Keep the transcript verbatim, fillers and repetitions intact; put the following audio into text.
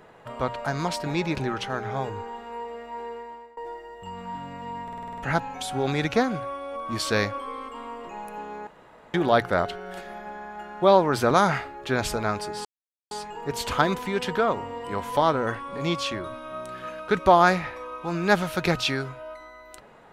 but I must immediately return home. Perhaps we'll meet again, you say. I do like that. Well, Rosella, Jess announces, it's time for you to go. Your father needs you. Goodbye. We'll never forget you.